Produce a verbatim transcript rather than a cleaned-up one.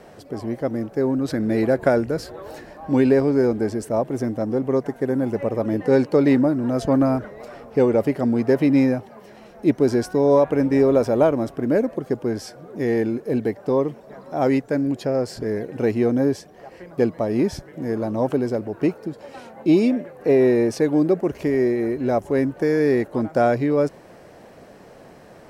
Específicamente unos en Neira Caldas, muy lejos de donde se estaba presentando el brote, que era en el departamento del Tolima, en una zona geográfica muy definida. Y pues esto ha prendido las alarmas, primero porque pues el, el vector habita en muchas eh, regiones del país, el Anopheles albopictus, y eh, segundo porque la fuente de contagio